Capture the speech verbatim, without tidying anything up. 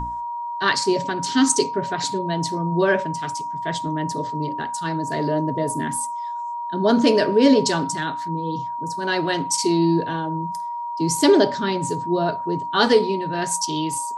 actually a fantastic professional mentor and were a fantastic professional mentor for me at that time as I learned the business. And one thing that really jumped out for me was when I went to um, do similar kinds of work with other universities